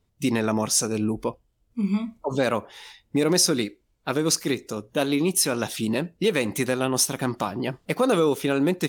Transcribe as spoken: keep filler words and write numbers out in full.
di Nella morsa del lupo. Mm-hmm. Ovvero, mi ero messo lì, avevo scritto dall'inizio alla fine gli eventi della nostra campagna, e quando avevo finalmente